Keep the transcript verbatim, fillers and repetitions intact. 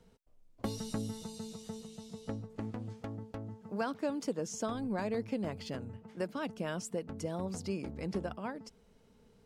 Welcome to the Songwriter Connection, the podcast that delves deep into the art